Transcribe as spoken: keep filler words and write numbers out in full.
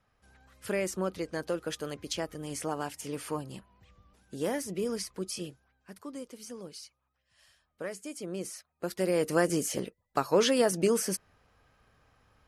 Фрей смотрит на только что напечатанные слова в телефоне. Я сбилась с пути. Откуда это взялось? «Простите, мисс», — повторяет водитель. «Похоже, я сбился с...»